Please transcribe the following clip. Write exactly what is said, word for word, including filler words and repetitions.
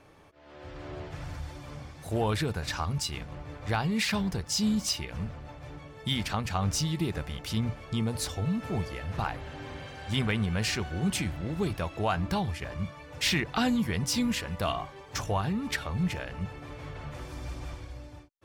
火热的场景，燃烧的激情，一场场激烈的比拼，你们从不言败，因为你们是无惧无畏的管道人，是安源精神的传承人。